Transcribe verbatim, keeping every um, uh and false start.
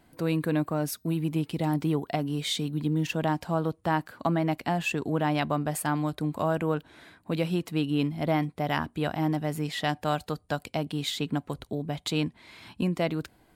Önök az Újvidéki Rádió egészségügyi műsorát hallották, amelynek első órájában beszámoltunk arról, hogy a hétvégén rendterápia elnevezéssel tartottak egészségnapot Óbecsén. Interjút